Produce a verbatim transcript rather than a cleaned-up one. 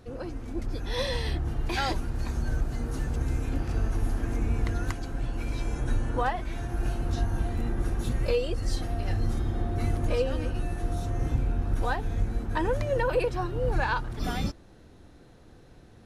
Oh. What? H? Yeah. A. What? I don't even know what you're talking about.